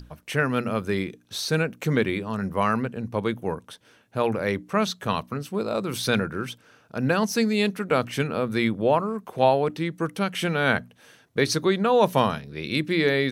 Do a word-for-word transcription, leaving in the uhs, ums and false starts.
chairman of the Senate Committee on Environment and Public Works, held a press conference with other senators announcing the introduction of the Water Quality Protection Act, basically nullifying the E P A's